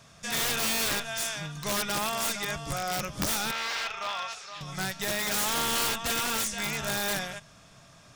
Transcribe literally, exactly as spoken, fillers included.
زیر گناه پرپر را مگه یادم میره